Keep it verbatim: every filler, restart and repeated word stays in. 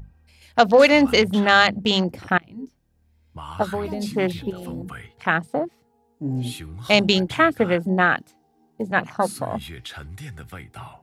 Avoidance is not being kind. Avoidance is being passive. Mm. And being passive is not is not helpful.